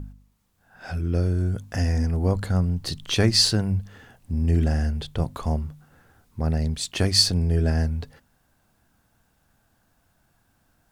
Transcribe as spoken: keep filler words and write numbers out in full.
Hello and welcome to jason newland dot com. My name's Jason Newland,